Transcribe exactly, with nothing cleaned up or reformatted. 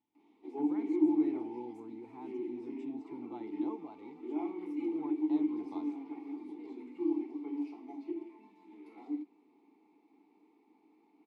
Over at school, they had a rule where you had to either choose to invite nobody or everybody.